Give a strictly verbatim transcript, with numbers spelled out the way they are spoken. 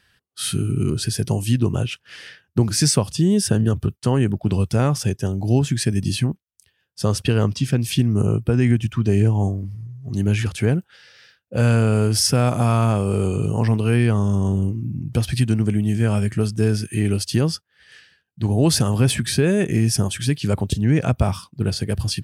ce, c'est cette envie d'hommage. Donc c'est sorti, ça a mis un peu de temps, il y a beaucoup de retard, ça a été un gros succès d'édition. Ça a inspiré un petit fan-film, euh, pas dégueu du tout d'ailleurs, en, en image virtuelle. Euh, ça a euh, engendré un, une perspective de nouvel univers avec Lost Days et Lost Years. Donc en gros, c'est un vrai succès, et c'est un succès qui va continuer à part de la saga principale.